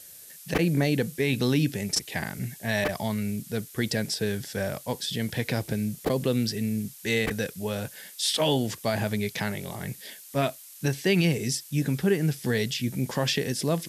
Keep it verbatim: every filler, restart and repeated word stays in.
they made a big leap into Cannes uh, on the pretense of uh, oxygen pickup and problems in beer that were solved by having a canning line. But the thing is, you can put it in the fridge, you can crush it, it's lovely.